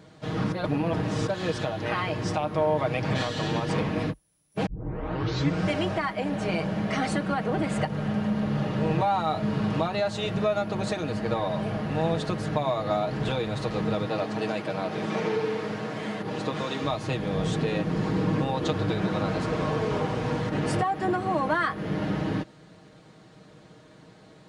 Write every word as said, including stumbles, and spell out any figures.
もの難しいですからね、はい、スタートがネックになると思いますけどね。乗ってみたエンジン、感触はどうですか？まあ、周り足は納得してるんですけど、もう一つパワーが上位の人と比べたら足りないかなというか、一通りまあ整備をして、もうちょっとというところなんですけど。スタートの方は